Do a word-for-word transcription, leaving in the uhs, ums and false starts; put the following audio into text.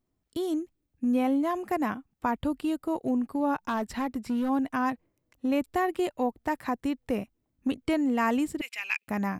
ᱤᱧ ᱧᱮᱞᱧᱟᱢ ᱠᱟᱱᱟ ᱯᱟᱴᱷᱚᱠᱤᱭᱟᱹ ᱠᱚ ᱩᱱᱠᱩᱣᱟᱜ ᱟᱡᱷᱟᱴ ᱡᱤᱭᱚᱱ ᱟᱨ ᱞᱮᱛᱟᱲᱜᱮ ᱚᱠᱛᱟ ᱠᱷᱟᱹᱛᱤᱨᱛᱮ ᱢᱤᱫᱴᱟᱝ ᱞᱟᱹᱞᱤᱥ ᱨᱮ ᱪᱟᱞᱟᱜ ᱠᱟᱱᱟ ᱾